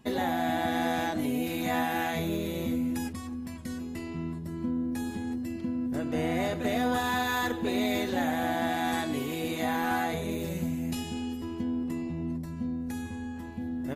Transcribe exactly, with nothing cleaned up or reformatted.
Bebe war pelani ai